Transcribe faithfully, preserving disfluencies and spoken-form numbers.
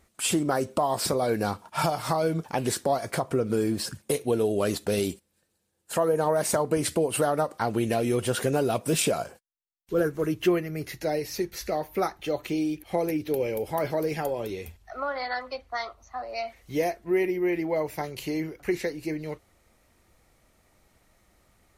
she made Barcelona her home, and despite a couple of moves, it will always be. Throw in our S L B Sports Roundup, and we know you're just going to love the show. Well, everybody, joining me today is superstar flat jockey Holly Doyle. Hi, Holly, how are you? Morning, I'm good, thanks. How are you? Yeah, really, really well, thank you. Appreciate you giving your